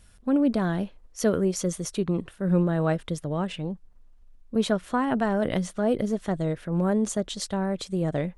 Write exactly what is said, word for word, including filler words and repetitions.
When we die, so at least says the student for whom my wife does the washing, we shall fly about as light as a feather from one such a star to the other,